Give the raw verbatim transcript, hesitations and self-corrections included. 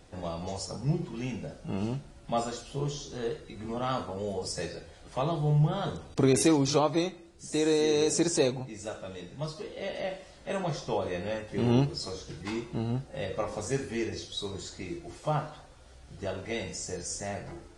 Uma moça muito linda, uhum. mas as pessoas eh, ignoravam, ou seja, falavam mal. Porque se o jovem ter, ser, ser cego. Exatamente. Mas é, é, era uma história, né, que uhum. eu só escrevi uhum. é, para fazer ver às pessoas que o fato de alguém ser cego